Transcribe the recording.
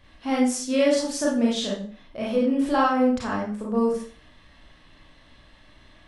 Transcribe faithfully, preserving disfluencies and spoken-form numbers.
Hence, years of submission, a hidden flowering time for both